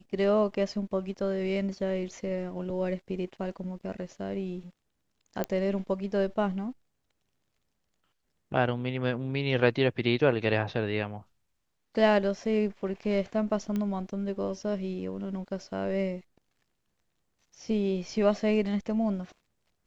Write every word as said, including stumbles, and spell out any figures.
creo que hace un poquito de bien ya irse a un lugar espiritual como que a rezar y a tener un poquito de paz, ¿no? Claro, un mini, un mini retiro espiritual querés hacer, digamos. Claro, sí, porque están pasando un montón de cosas y uno nunca sabe si, si va a seguir en este mundo.